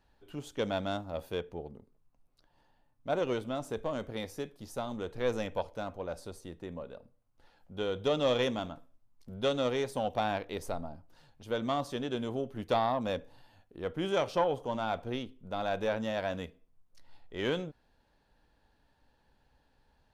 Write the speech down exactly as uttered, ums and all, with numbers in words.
tout ce que maman a fait pour nous. Malheureusement, ce n'est pas un principe qui semble très important pour la société moderne, de d'honorer maman, d'honorer son père et sa mère. Je vais le mentionner de nouveau plus tard, mais il y a plusieurs choses qu'on a apprises dans la dernière année. Et une